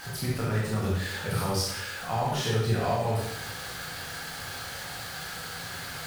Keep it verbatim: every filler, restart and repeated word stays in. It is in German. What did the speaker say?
als Mitarbeiterin oder einfach als Angestellte, aber